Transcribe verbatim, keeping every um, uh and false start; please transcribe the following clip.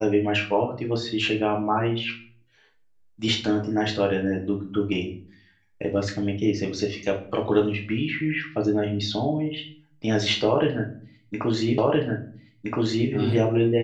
vez mais forte e você chegar mais distante na história, né, do, do game. É basicamente isso. Aí você fica procurando os bichos, fazendo as missões, tem as histórias, né? Inclusive, histórias, né? Inclusive, o Diablo ele é